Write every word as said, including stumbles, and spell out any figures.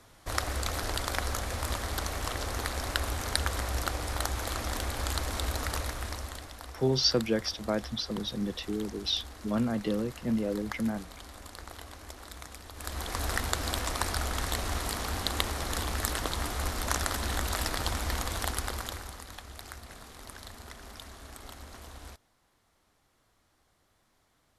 Pool's subjects divide themselves into two orders, one idyllic and the other dramatic.